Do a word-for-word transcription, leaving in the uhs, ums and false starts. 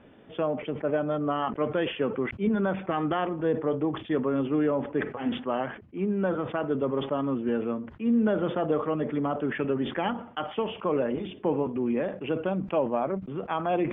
Są przedstawiane na proteście. Otóż inne standardy produkcji obowiązują w tych państwach, inne zasady dobrostanu zwierząt, inne zasady ochrony klimatu i środowiska, a co z kolei spowoduje, że ten towar z Ameryki